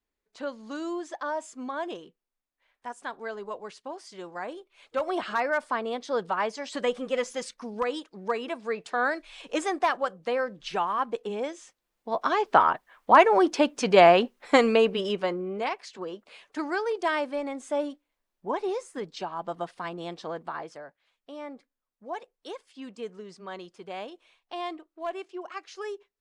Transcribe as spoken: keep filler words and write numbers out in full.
to lose us money. That's not really what we're supposed to do, right? Don't we hire a financial advisor so they can get us this great rate of return? Isn't that what their job is? Well, I thought, why don't we take today and maybe even next week to really dive in and say, what is the job of a financial advisor? And what if you did lose money today? And what if you actually